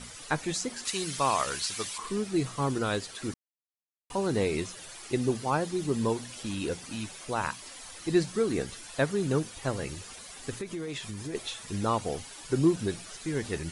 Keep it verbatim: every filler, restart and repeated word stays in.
After sixteen bars of a crudely harmonized tutti polonaise in the widely remote key of E flat, it is brilliant, every note telling, the figuration rich and novel, the movement spirited and